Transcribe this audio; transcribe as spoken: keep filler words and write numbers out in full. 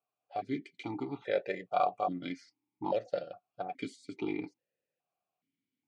Hefyd, llongyfarchiadau i ba banwydd mor dda a gystadleuaeth.